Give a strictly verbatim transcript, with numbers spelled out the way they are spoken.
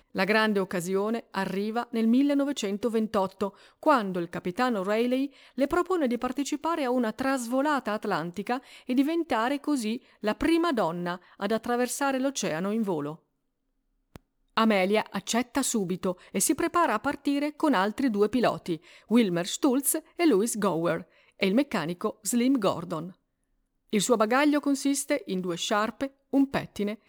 La grande occasione arriva nel millenovecentoventotto, quando il capitano Rayleigh le propone di partecipare a una trasvolata atlantica e diventare così la prima donna ad attraversare l'oceano in volo. Amelia accetta subito e si prepara a partire con altri due piloti, Wilmer Stultz e Louis Gower, e il meccanico Slim Gordon. Il suo bagaglio consiste in due sciarpe, un pettine